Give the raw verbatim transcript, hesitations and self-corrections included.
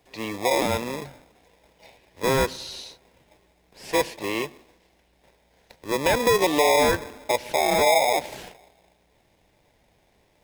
one, verse fifty, remember the Lord afar off,